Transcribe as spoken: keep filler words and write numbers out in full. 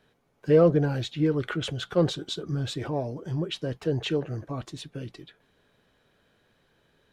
They organised yearly Christmas concerts at Mercy Hall in which their ten children participated.